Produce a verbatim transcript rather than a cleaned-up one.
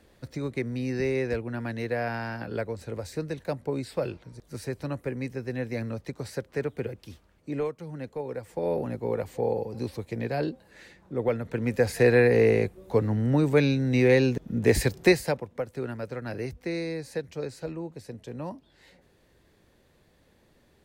diagnóstico que mide de alguna manera la conservación del campo visual. Entonces esto nos permite tener diagnósticos certeros, pero aquí. Y lo otro es un ecógrafo, un ecógrafo de uso general, lo cual nos permite hacer eh, con un muy buen nivel de certeza por parte de una matrona de este centro de salud que se entrenó,